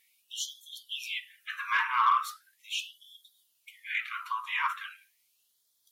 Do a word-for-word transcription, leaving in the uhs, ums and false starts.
The shop was busy and the man asked if the shop would do it until the afternoon.